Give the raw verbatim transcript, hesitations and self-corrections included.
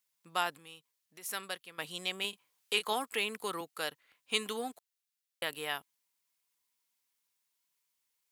بعد میں دسمبر کے مہینے میں ایک اور ٹرین کو روک کر ہندوؤں کو دیا گیا۔